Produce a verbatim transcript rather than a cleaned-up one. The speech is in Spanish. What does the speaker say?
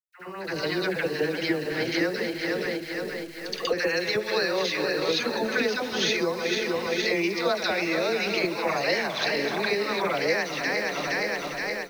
Nos ayuda a perder el tiempo, o tener tiempo de ocio. De ocio cumple esa función. He visto hasta videos de que en corralejas, o sea, yo estoy viendo una corraleja,